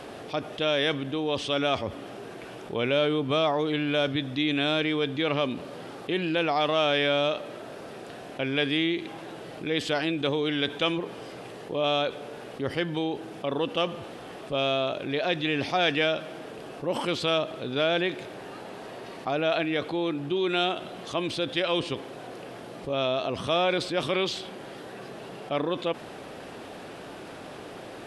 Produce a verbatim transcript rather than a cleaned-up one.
حتى يبدو صلاحه، ولا يباع إلا بالدينار والدرهم إلا العرايا الذي ليس عنده إلا التمر ويحب الرطب، فلأجل الحاجة رخص ذلك على أن يكون دون خمسة أوسق، فالخارص يخرص الرطب